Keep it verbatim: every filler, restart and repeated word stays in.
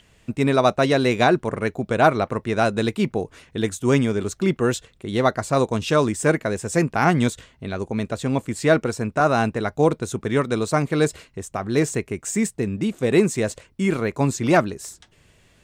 Mantiene la batalla legal por recuperar la propiedad del equipo. El ex dueño de los Clippers, que lleva casado con Shelly cerca de sesenta años, en la documentación oficial presentada ante la Corte Superior de Los Ángeles, establece que existen diferencias irreconciliables.